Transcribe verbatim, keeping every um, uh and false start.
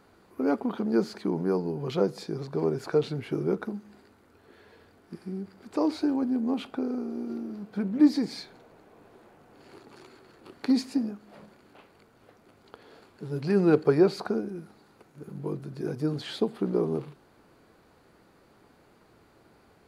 Яков Каменецкий умел уважать и разговаривать с каждым человеком. И пытался его немножко приблизить к истине. Это длинная поездка, одиннадцать часов примерно.